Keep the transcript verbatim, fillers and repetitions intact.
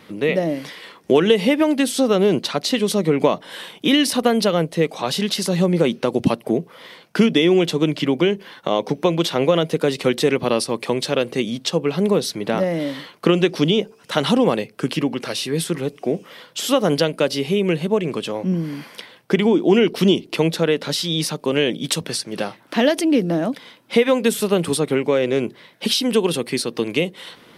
근데 네. 원래 해병대 수사단은 자체 조사 결과 일 사단장한테 과실치사 혐의가 있다고 받고 그 내용을 적은 기록을 어, 국방부 장관한테까지 결재를 받아서 경찰한테 이첩을 한 거였습니다. 네. 그런데 군이 단 하루 만에 그 기록을 다시 회수를 했고 수사단장까지 해임을 해버린 거죠. 음. 그리고 오늘 군이 경찰에 다시 이 사건을 이첩했습니다. 달라진 게 있나요? 해병대 수사단 조사 결과에는 핵심적으로 적혀 있었던 게